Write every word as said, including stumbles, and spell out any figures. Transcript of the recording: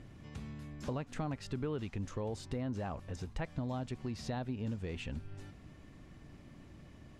Electronic stability control stands out as a technologically savvy innovation.